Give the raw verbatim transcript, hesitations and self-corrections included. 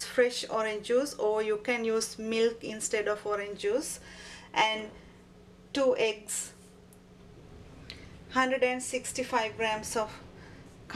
fresh orange juice, or you can use milk instead of orange juice, and two eggs, one hundred sixty-five grams of